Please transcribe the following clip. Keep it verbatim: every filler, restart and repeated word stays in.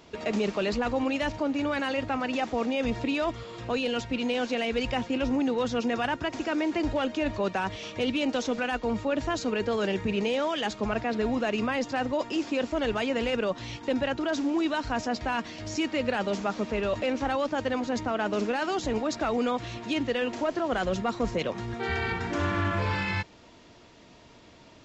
El miércoles la comunidad continúa en alerta amarilla por nieve y frío. Hoy en los Pirineos y en la Ibérica cielos muy nubosos, nevará prácticamente en cualquier cota. El viento soplará con fuerza, sobre todo en el Pirineo, las comarcas de Údar y Maestrazgo y Cierzo en el Valle del Ebro. Temperaturas muy bajas, hasta siete grados bajo cero. En Zaragoza tenemos a esta hora dos grados, en Huesca uno y en Teruel cuatro grados bajo cero.